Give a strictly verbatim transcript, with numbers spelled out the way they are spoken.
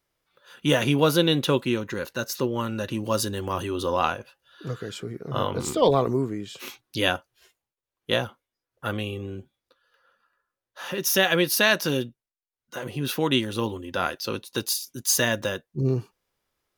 Yeah, he wasn't in Tokyo Drift. That's the one that he wasn't in while he was alive. Okay, so he, okay. Um, that's still a lot of movies. Yeah, yeah. I mean, it's sad. I mean, it's sad to. I mean, he was forty years old when he died, so it's that's it's sad that mm.